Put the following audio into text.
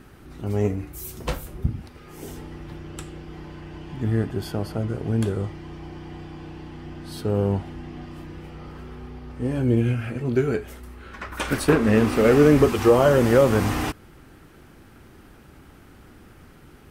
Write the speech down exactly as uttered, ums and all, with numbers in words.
I mean, you can hear it just outside that window. So, yeah, I mean, it'll do it. That's it, man. So everything but the dryer and the oven